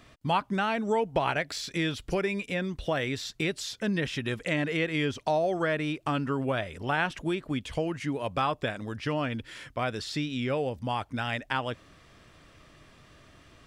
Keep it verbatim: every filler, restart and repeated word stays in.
Mach nine Robotics is putting in place its initiative, and it is already underway. Last week, we told you about that, and we're joined by the C E O of Mach nine, Alex